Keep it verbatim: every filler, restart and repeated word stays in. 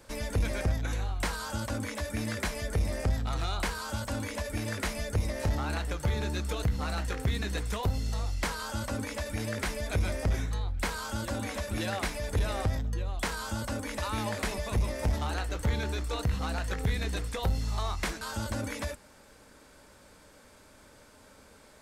Arată bine de tot, arată bine de tot. Arată bine, bine, bine, bine. Arată bine, bine, bine. Arată bine, bine. Arată bine de tot, arată bine de tot.